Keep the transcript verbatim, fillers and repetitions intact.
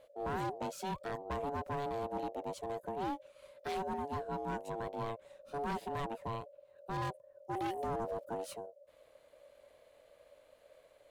মই বেছি আগবাঢ়িব পৰা নাই বুলি বিবেচনা কৰি আহিবলগীয়া হোমৱৰ্ক জমা দিয়াৰ সময়সীমাৰ বিষয়ে অলপ উদ্বিগ্ন অনুভৱ কৰিছো।